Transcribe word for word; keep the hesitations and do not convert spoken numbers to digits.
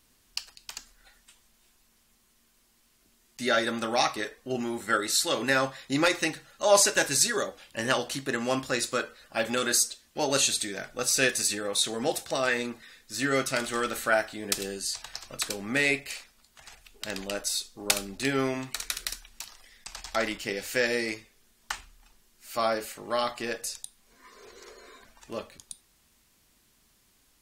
the item, the rocket, will move very slow. Now, you might think, oh, I'll set that to zero, and that will keep it in one place, but I've noticed, well, let's just do that. Let's set it to zero. So we're multiplying zero times wherever the frac unit is. Let's go make, and let's run Doom, I D K F A, five for rocket. Look,